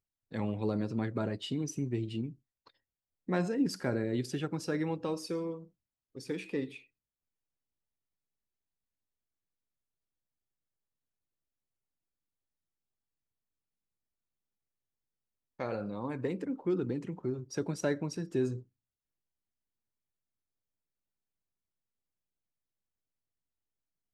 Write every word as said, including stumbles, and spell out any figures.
É um rolamento mais baratinho, assim, verdinho. Mas é isso, cara. Aí você já consegue montar o seu, o seu skate. Cara, não, é bem tranquilo, é bem tranquilo. Você consegue com certeza.